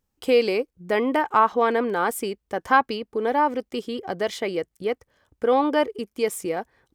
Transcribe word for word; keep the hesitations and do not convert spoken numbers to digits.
खेले दण्ड आह्वानं नासीत् तथापि पुनरावृत्तिः अदर्शयत् यत् प्रोङ्गर् इत्यस्य